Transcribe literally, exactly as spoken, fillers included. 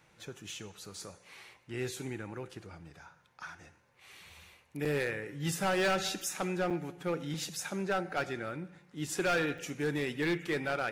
쳐주시옵소서. 예수님 이름으로 기도합니다. 아멘. 네, 이사야 십삼 장부터 이십삼 장까지는 이스라엘 주변의 열 개 나라